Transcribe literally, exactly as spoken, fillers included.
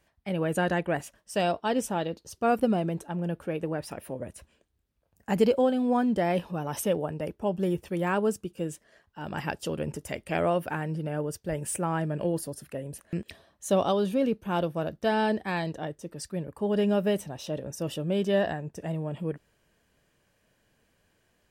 Anyways, I digress. So I decided, spur of the moment, I'm going to create the website for it. I did it all in one day. Well, I say one day, probably three hours because um, I had children to take care of and, you know, I was playing slime and all sorts of games. So I was really proud of what I'd done, and I took a screen recording of it and I shared it on social media, and to anyone who would